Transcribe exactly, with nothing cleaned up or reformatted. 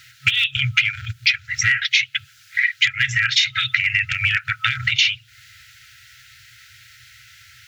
In più c'è un esercito, c'è un esercito che nel duemila quattordici